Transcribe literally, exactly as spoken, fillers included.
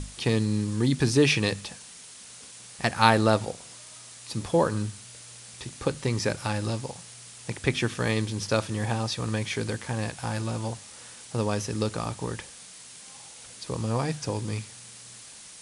can reposition it at eye level. It's important to put things at eye level. Like picture frames and stuff in your house, you want to make sure they're kind of at eye level. Otherwise they look awkward. That's what my wife told me.